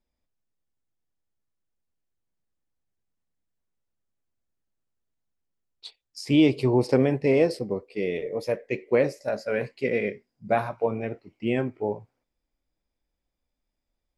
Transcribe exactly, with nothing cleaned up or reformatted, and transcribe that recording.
Sí, es que justamente eso, porque, o sea, te cuesta, sabes que vas a poner tu tiempo.